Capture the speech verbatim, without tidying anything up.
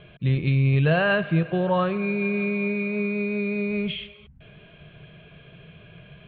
لإيلاف قريش